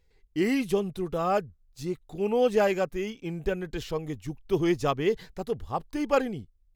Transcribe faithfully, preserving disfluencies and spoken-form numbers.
এই যন্ত্রটা যে কোনও জায়গাতেই ইন্টারনেটের সঙ্গে যুক্ত হয়ে যাবে তা তো ভাবতেই পারিনি!